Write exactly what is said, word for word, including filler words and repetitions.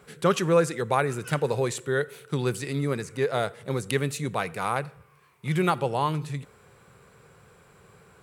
Don't you realize that your body is the temple of the Holy Spirit who lives in you and, is, uh, and was given to you by God? You do not belong to